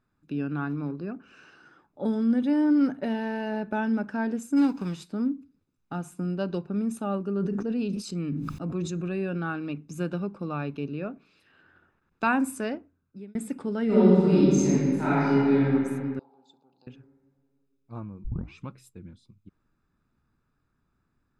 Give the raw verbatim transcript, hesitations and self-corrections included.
bir yönelme oluyor. Onların e, ben makalesini okumuştum. Aslında dopamin salgıladıkları için abur cubura yönelmek bize daha kolay geliyor. Bense yemesi kolay olduğu için tercih ediyorum aslında abur cuburları. Anladım. Konuşmak istemiyorsun.